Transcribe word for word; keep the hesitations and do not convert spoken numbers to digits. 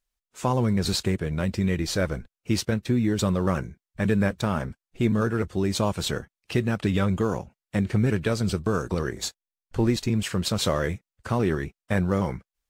Following his escape in nineteen eighty-seven, he spent two years on the run, and in that time, he murdered a police officer, kidnapped a young girl, and committed dozens of burglaries. Police teams from Sassari, Cagliari, and Rome